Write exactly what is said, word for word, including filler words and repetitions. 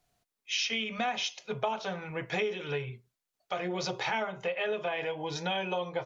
She mashed the button repeatedly, but it was apparent the elevator was no longer